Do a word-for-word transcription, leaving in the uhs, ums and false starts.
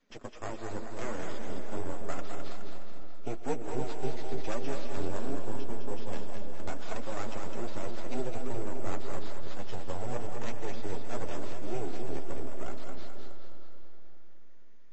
to the choices of heirs to the criminal process. He frequently speaks to judges and law enforcement officials about psychological insights into the criminal process, such as the limited accuracy of evidence used in the criminal process.